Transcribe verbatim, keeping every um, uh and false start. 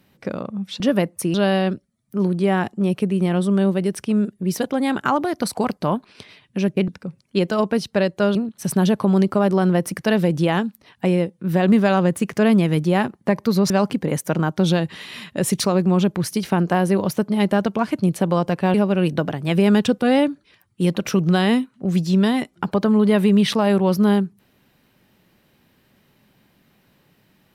že vedci, že ľudia niekedy nerozumejú vedeckým vysvetleniam, alebo je to skôr to, že keď je to opäť preto, že sa snažia komunikovať len veci, ktoré vedia a je veľmi veľa vecí, ktoré nevedia, tak tu zosť veľký priestor na to, že si človek môže pustiť fantáziu. Ostatne aj táto plachetnica bola taká, že hovorili, dobre, nevieme, čo to je, je to čudné, uvidíme a potom ľudia vymýšľajú rôzne